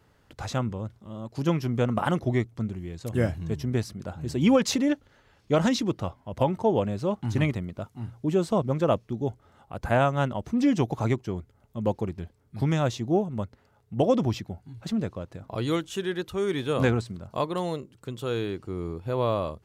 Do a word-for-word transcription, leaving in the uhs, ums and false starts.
다시 한번 어, 구정 준비하는 많은 고객분들을 위해서 예. 저희 준비했습니다. 그래서 이월 칠일 열한 시부터 어, 벙커원에서 음. 진행이 됩니다. 음. 오셔서 명절 앞두고 어, 다양한 어, 품질 좋고 가격 좋은 어, 먹거리들 음. 구매하시고 한번 먹어도 보시고 음. 하시면 될 것 같아요. 아, 이월 칠일이 토요일이죠? 네, 그렇습니다. 아, 그러면 근처에 그 해와